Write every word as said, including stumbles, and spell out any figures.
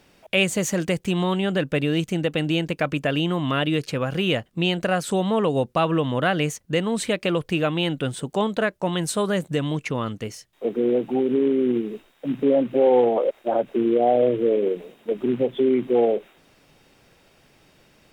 Ese es el testimonio del periodista independiente capitalino Mario Echevarría, mientras su homólogo Pablo Morales denuncia que el hostigamiento en su contra comenzó desde mucho antes. Porque yo cubrí un tiempo las actividades de, de grupos cívicos